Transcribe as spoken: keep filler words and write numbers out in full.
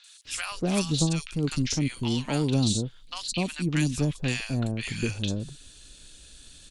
Throughout the vast open country all around us, not even a breath of air could be heard.